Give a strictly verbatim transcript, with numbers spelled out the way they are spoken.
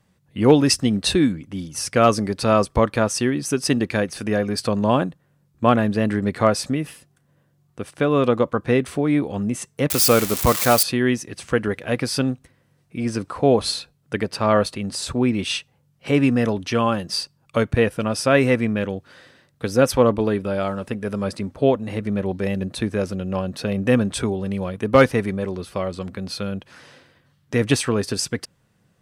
You're listening to the Scars and Guitars podcast series that syndicates for the A-List Online. My name's Andrew Mackay-Smith. The fellow that I got prepared for you on this episode of the podcast series, it's Fredrik Åkesson. He is, of course, the guitarist in Swedish heavy metal giants, Opeth. And I say heavy metal because that's what I believe they are, and I think they're the most important heavy metal band in two thousand nineteen. Them and Tool, anyway. They're both heavy metal as far as I'm concerned. They've just released a spectacular